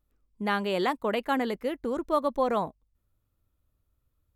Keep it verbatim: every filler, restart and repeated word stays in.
நாங்க எல்லாம் கொடைக்கானலுக்கு டூர் போக போறோம்.